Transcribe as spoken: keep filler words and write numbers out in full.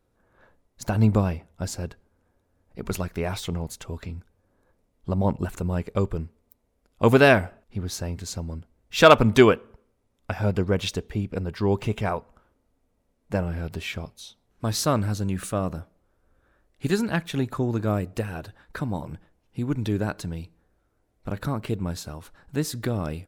"Standing by," I said. It was like the astronauts talking. Lamont left the mic open. "Over there," he was saying to someone. "Shut up and do it." I heard the register peep and the drawer kick out. Then I heard the shots. My son has a new father. He doesn't actually call the guy Dad. Come on, he wouldn't do that to me. But I can't kid myself. This guy